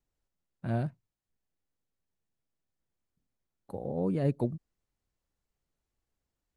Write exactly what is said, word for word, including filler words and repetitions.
À, cổ vậy cũng